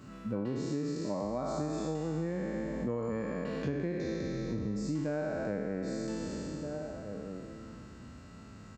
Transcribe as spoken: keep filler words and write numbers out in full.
the widget or allotment over here. Go ahead and click it. You can see that there is